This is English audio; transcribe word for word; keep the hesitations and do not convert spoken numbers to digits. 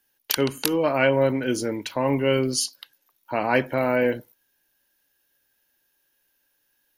Tofua Island is in Tonga's Ha'apai